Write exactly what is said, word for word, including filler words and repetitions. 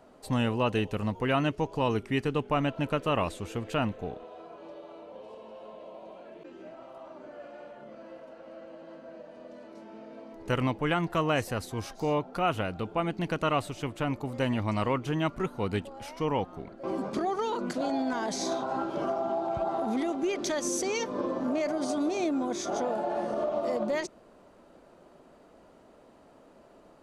Обласної влади і тернополяни поклали квіти до пам'ятника Тарасу Шевченку. Тернополянка Леся Сушко каже, до пам'ятника Тарасу Шевченку в день його народження приходить щороку. Пророк він наш. В любі часи ми розуміємо, що без